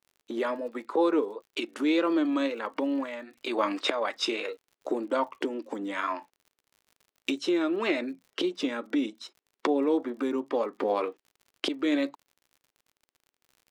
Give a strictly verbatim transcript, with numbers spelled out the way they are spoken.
Yamo bene kodo idwiro me mail abongwen i wang cawa acel kun dok tung kunyao. I ceng angwen ki ceng abic polo bene bedo pol pol ki bene